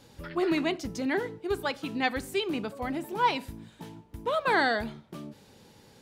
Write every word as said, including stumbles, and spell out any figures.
When we went to dinner, it was like he'd never seen me before in his life. Bummer.